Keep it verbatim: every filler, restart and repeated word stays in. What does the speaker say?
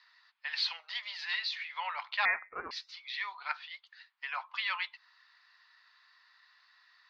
Elles sont divisées suivant leurs caractéristiques géographiques et leurs priorités.